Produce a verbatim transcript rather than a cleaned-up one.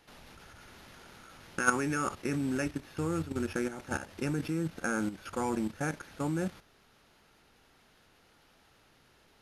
Now we know in later tutorials I'm going to show you how to add images and scrolling text on this.